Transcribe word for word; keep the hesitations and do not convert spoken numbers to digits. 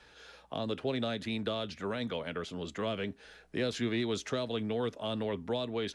On the twenty nineteen Dodge Durango Anderson was driving, the S U V was traveling north on North Broadway